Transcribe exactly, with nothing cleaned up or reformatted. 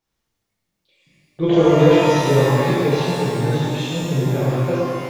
D'autres langages considèrent donc l'expression comme une instruction et ne permettent pas